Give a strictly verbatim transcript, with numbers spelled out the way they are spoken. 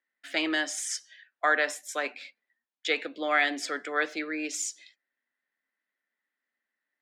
famous artists like Jacob Lawrence or Dorothy Reese.